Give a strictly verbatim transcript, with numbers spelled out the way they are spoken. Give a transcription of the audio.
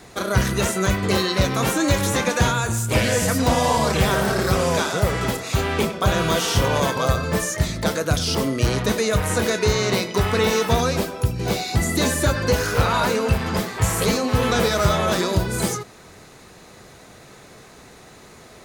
Радостно и летом снег всегда здесь море рокот и пальма шепот, когда шумит и бьется к берегу прибой. Здесь отдыхаю, сил набираюсь.